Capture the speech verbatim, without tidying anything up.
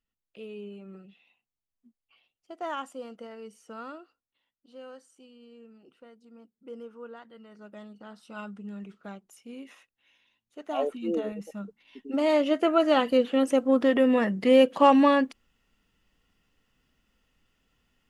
Et hum, c'était assez intéressant. J'ai aussi hum, fait du mé- bénévolat dans des organisations à but non lucratif. C'était Ah, assez ok. intéressant. Mais je te posais la question, c'est pour te demander comment